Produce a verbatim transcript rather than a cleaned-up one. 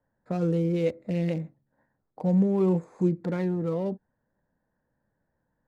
Falei, é, como eu fui para a Europa,